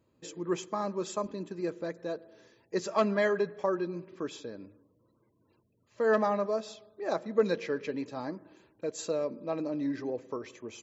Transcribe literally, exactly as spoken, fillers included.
would respond with something to the effect that it's unmerited pardon for sin. Fair amount of us, yeah, if you've been to church any time, that's uh, not an unusual first response.